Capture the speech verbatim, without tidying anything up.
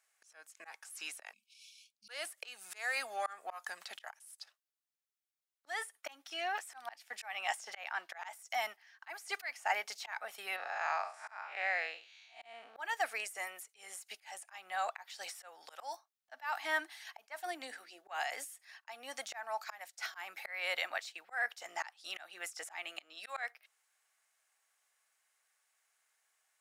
episodes next season. Liz, a very warm welcome to Dressed. Liz, thank you so much for joining us today on Dressed, and I'm super excited to chat with you. Oh, Harry. One of the reasons is because I know actually so little about him. I definitely knew who he was. I knew the general kind of time period in which he worked and that, you know, he was designing in New York.